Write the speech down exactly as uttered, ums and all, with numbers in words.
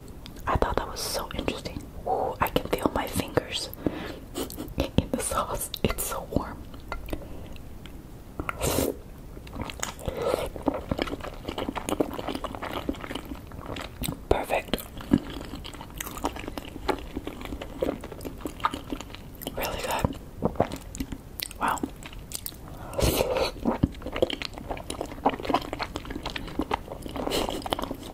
I thought that was so interesting. Ooh, I can feel my fingers in the sauce. It's so warm. Perfect. Really good. Wow.